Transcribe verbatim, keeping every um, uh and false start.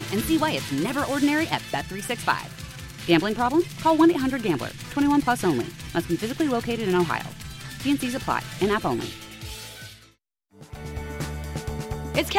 and see why it's never ordinary at Bet three sixty-five. Gambling problem? Call one eight hundred gambler. twenty-one plus only. Must be physically located in Ohio. T and C's apply. In-app only.